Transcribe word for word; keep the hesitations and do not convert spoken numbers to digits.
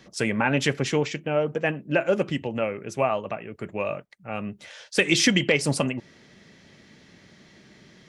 So your manager for sure should know, but then let other people know as well about your good work. Um, so it should be based on something